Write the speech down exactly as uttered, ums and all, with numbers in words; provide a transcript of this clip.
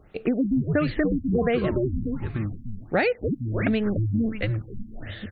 it would be so simple to obey him, right? I mean,